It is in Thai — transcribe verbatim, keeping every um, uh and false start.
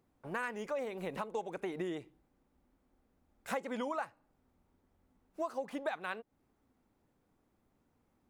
หน้านี้ก็เห็นเห็นทำตัวปกติดีใครจะไปรู้ล่ะว่าเขาคิดแบบนั้น